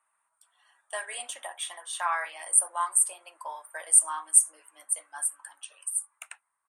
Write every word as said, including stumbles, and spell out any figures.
The reintroduction of Sharia is a long-standing goal for Islamist movements in Muslim countries.